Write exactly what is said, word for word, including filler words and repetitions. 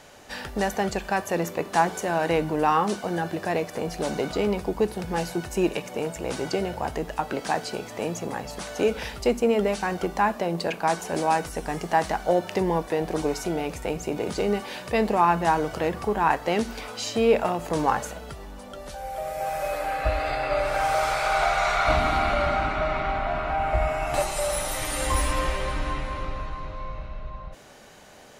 De asta încercați să respectați regula în aplicarea extensiilor de gene. Cu cât sunt mai subțiri extensiile de gene, cu atât aplicați și extensii mai subțiri. Ce ține de cantitate, încercați să luați cantitatea optimă pentru grosimea extensiei de gene pentru a avea lucrări curate și uh, frumoase.